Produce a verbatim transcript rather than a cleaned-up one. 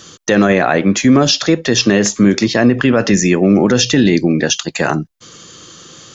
Der neue Eigentümer strebte schnellstmöglich eine Privatisierung oder Stilllegung der Strecke an.